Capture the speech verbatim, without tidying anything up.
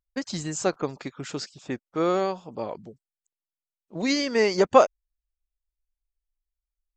Utiliser ça comme quelque chose qui fait peur, bah bon. Oui, mais il y a pas.